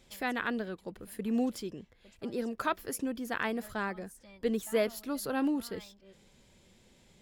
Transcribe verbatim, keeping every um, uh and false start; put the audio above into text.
für eine andere Gruppe, für die Mutigen. In ihrem Kopf ist nur diese eine Frage: Bin ich selbstlos oder mutig?